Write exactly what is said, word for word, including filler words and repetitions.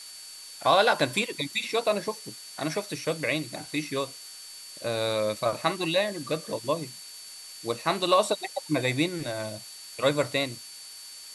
اه لا، كان في كان في شياط، انا شفته، انا شفت الشياط بعيني، كان في شياط. آه فالحمد لله يعني بجد والله. والحمد لله اصلا ان احنا كنا جايبين آه درايفر تاني.